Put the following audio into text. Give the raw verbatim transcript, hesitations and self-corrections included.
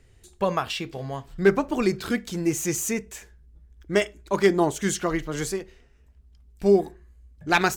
pas marché pour moi. Mais pas pour les trucs qui nécessitent... Mais, ok, non, excuse, je corrige, parce que je sais... Pour la masturbation,